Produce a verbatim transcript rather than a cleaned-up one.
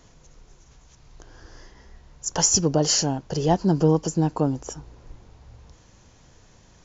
спасибо большое приятно было познакомиться